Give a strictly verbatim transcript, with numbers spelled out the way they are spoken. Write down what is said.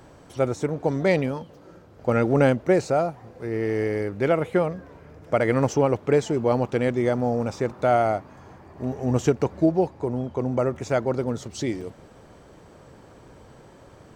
establecer un convenio con algunas empresas eh, de la región para que no nos suban los precios y podamos tener, digamos, una cierta, un, unos ciertos cupos con un, con un valor que sea acorde con el subsidio.